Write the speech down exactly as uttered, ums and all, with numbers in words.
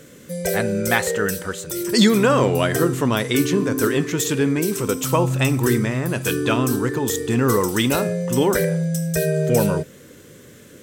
and master impersonator. You know, I heard from my agent that they're interested in me for the twelfth Angry Man at the Don Rickles Dinner Arena. Gloria. Former